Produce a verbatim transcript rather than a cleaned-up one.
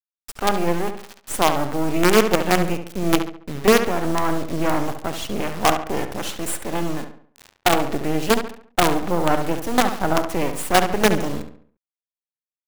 صالبوري برنجكي بدرمان يا نقاشي هات تشخيص كرن أو دبيجت أو بوارجتنا خلاطي سر بلندن